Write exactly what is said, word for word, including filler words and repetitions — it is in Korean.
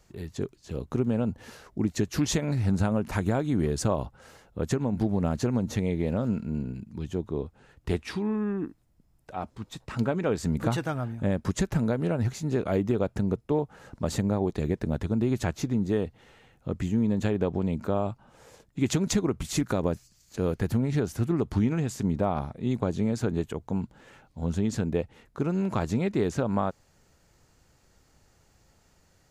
예, 저, 저 그러면은 우리 저출생 현상을 타개하기 위해서 어, 젊은 부부나 젊은 층에게는 음, 뭐죠 그 대출 아 부채 탕감이라고 했습니까? 부채 탕감이요. 예, 부채 탕감이라는 혁신적 아이디어 같은 것도 막 생각하고 있다 했던 것 같아요. 그런데 이게 자칫 이제 어, 비중이 있는 자리다 보니까 이게 정책으로 비칠까봐 저 대통령실에서 서둘러 부인을 했습니다. 이 과정에서 이제 조금 혼선이 있었는데 그런 과정에 대해서 막